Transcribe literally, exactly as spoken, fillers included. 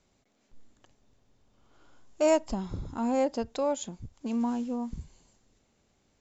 это а это тоже не мое